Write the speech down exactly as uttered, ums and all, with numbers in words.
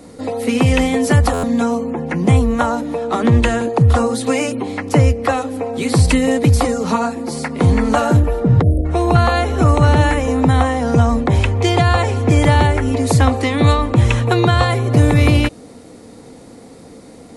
Feelings I don't know the name of, under clothes we take off. Used to be two hearts in love. Why, why am I alone? Did I, did I do something wrong? Am I the real?